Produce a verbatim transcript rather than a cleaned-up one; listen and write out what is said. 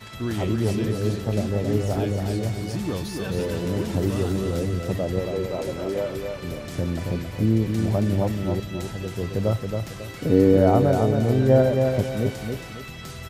حبيبي حبيبي طلع عليها جايزة عالمية. حبيبي حبيبي طلع عليها جايزة عالمية. كان كان في مغني مصري حاجة زي كده عمل أغنية كانت